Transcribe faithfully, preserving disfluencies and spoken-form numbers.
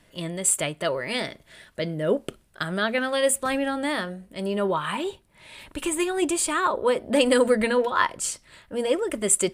in the state that we're in. But nope, I'm not going to let us blame it on them. And you know why? Because they only dish out what they know we're going to watch. I mean, they look at the statistics